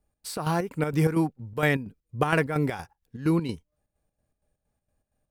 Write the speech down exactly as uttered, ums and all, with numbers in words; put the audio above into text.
सहायक नदीहरू बैन, बाणगङ्गा, लुनी